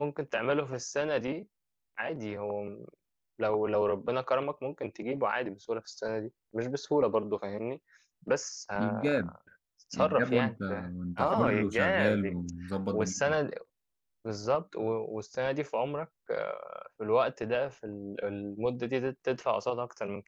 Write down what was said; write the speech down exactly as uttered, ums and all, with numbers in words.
ممكن تعمله في السنة دي عادي. هو م- لو لو ربنا كرمك ممكن تجيبه عادي بسهولة في السنة دي، مش بسهولة برضو فاهمني، بس يتجاب هتتصرف يتجاب يعني وانت فاهم. وانت اه حر وشغال يجاب. ومظبط دنيتك. والسنة دي بالظبط، و- والسنة دي في عمرك، آه، في الوقت ده، في ال- المدة دي تد- تدفع قصاد أكتر من